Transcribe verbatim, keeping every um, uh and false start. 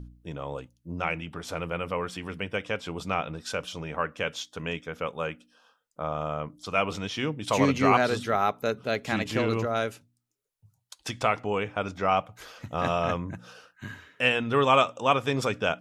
you know, like ninety percent of N F L receivers make that catch. It was not an exceptionally hard catch to make, I felt like. Uh, so that was an issue. We saw Juju a lot of drops. had a drop that, that kind of killed the drive. TikTok boy had a drop. Um, and there were a lot of a lot of things like that.